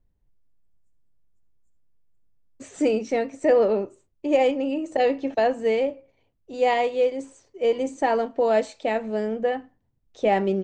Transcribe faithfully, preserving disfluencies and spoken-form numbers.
Sim, tinham que ser loucos. E aí ninguém sabe o que fazer. E aí eles, eles falam, pô, acho que a Wanda, que é a menina.